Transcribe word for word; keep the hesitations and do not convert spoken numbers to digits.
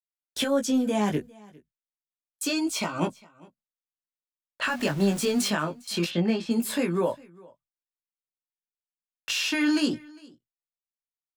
強靭である。坚强。他表面坚强，其实内心脆弱。吃力。